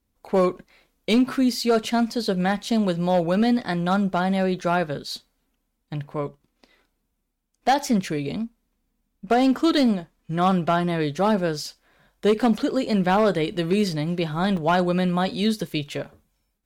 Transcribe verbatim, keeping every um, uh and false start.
quote, increase your chances of matching with more women and non-binary drivers, end quote. That's intriguing. By including non-binary drivers, they completely invalidate the reasoning behind why women might use the feature.